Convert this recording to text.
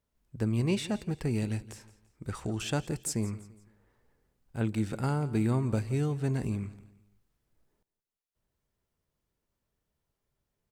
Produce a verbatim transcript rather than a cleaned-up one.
דמייני שאת מטיילת בחורשת עצים על גבעה ביום בהיר ונעים.